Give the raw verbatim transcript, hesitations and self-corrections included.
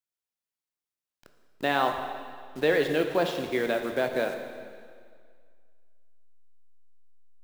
Now, there is no question here that Rebekah